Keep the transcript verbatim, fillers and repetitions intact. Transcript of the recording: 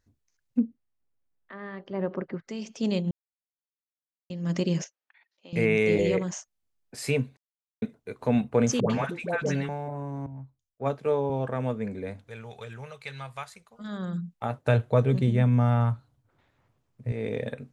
Ah, claro, porque ustedes tienen en materias, en, en Eh, idiomas. sí, eh, con- por Sí, es lo que informática pensé. tenemos cuatro ramos de inglés. El, u- el uno que es el más básico, Ah, hasta el cuatro que ya ujú. es más, eh,